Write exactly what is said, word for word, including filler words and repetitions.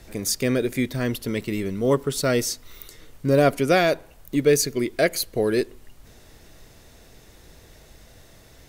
I can skim it a few times to make it even more precise. And then after that, you basically export it